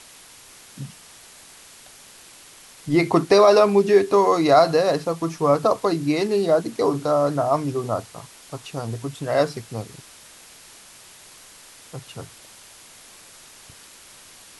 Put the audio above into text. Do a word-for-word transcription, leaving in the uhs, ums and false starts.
ये कुत्ते वाला मुझे तो याद है, ऐसा कुछ हुआ था, पर ये नहीं याद कि उनका नाम लूना था। अच्छा, मैं कुछ नया सीखने लगा। अच्छा।